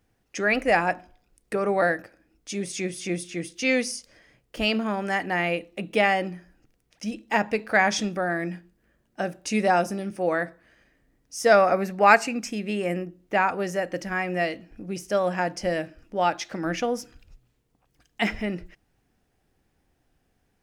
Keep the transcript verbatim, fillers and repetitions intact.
Drank that, go to work, juice, juice, juice, juice, juice. Came home that night. Again, the epic crash and burn of two thousand four. So I was watching T V, and that was at the time that we still had to watch commercials. And